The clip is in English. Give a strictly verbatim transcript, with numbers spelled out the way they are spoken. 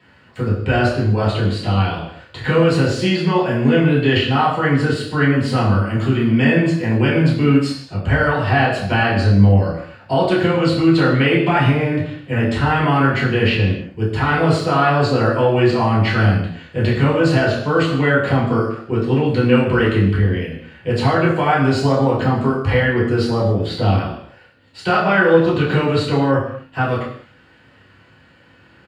for the best in Western style. Tecovas has seasonal and limited edition offerings this spring and summer, including men's and women's boots, apparel, hats, bags, and more. All Tecovas boots are made by hand in a time-honored tradition with timeless styles that are always on trend. And Tecovas has first wear comfort with little to no break-in period. It's hard to find this level of comfort paired with this level of style. Stop by your local Tecovas store, have a